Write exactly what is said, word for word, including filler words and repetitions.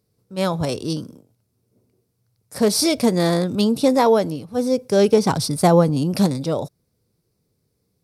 没有回应，可是可能明天再问你，或是隔一个小时再问你，你可能就